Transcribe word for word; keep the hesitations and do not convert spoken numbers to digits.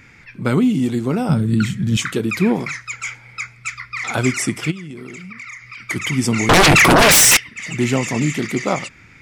Bah oui, les voilà, les, les Jucas des Tours, avec ces cris euh, que tous les embrouillards ont déjà entendus quelque part.